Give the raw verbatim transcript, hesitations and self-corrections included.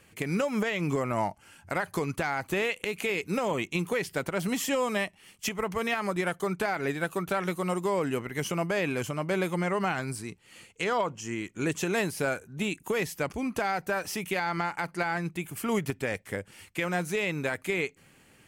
che non vengono raccontate e che noi in questa trasmissione ci proponiamo di raccontarle, di raccontarle con orgoglio, perché sono belle, sono belle come romanzi. E oggi l'eccellenza di questa puntata si chiama Atlantic Fluid Tech, che è un'azienda che